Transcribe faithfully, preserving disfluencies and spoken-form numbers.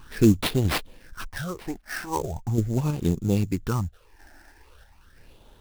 who 'tis. I can't think how or why it may be done.